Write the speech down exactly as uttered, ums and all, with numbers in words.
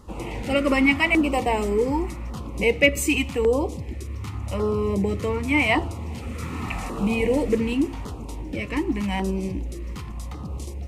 Kalau kebanyakan yang kita tahu, eh, Pepsi itu eh, botolnya ya biru bening, ya kan, dengan